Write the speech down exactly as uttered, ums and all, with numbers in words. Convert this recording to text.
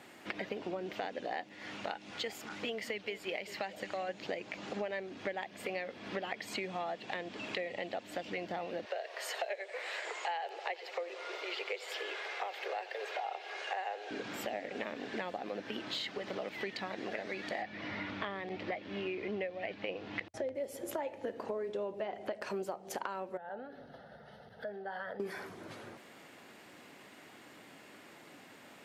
I think one third of it, but just being so busy, I swear to God, like when I'm relaxing, I relax too hard and don't end up settling down with a book, so um, I just probably usually go to sleep after work and stuff. Um, so now, now that I'm on the beach with a lot of free time, I'm going to read it and let you know what I think. So this is like the corridor bit that comes up to our room, and then